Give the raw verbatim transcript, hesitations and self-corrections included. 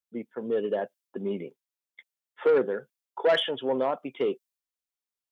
be permitted at the meeting. Further, questions will not be taken